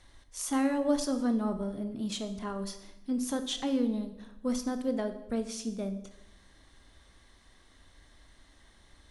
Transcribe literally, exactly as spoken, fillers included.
Sarah was of a noble and ancient house, and such a union was not without precedent.